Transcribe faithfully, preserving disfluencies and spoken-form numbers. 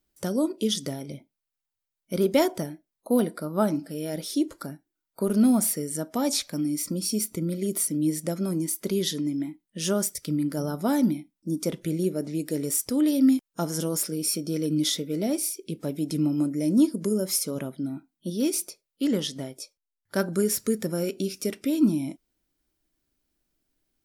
столом и ждали. Ребята, Колька, Ванька и Архипка, курносые, запачканные, с мясистыми лицами и с давно не стриженными, жесткими головами, нетерпеливо двигали стульями, а взрослые сидели не шевелясь, и, по-видимому, для них было все равно – есть или ждать. Как бы испытывая их терпение,